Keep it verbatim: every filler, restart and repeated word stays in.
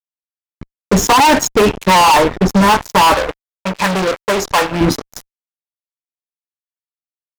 The solid-state drive is not soldered and can be replaced by users.